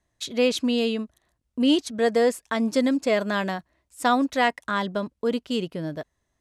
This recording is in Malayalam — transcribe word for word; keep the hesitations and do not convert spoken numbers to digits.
രേഷ്മിയയും മീറ്റ് ബ്രദേഴ്സ് അഞ്ജനും ചേർന്നാണ് സൗണ്ട് ട്രാക്ക് ആൽബം ഒരുക്കിയിരിക്കുന്നത്.